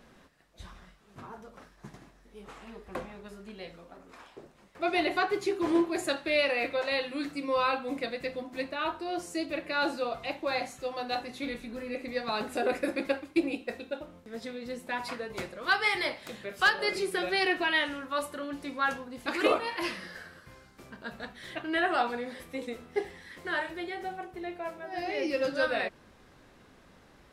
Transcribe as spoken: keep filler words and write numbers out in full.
Ciao, vado. Io, io con la mia cosa di Lego vado. Va bene, fateci comunque sapere qual è l'ultimo album che avete completato. Se per caso è questo, mandateci le figurine che vi avanzano, che dobbiamo finirlo. Vi facevo i gestacci da dietro. Va bene, fateci sapere qual è il vostro ultimo album di figurine. Non eravamo rimasti lì. No, ero impegnata a farti le corna da dietro. Eh, io l'ho già detto.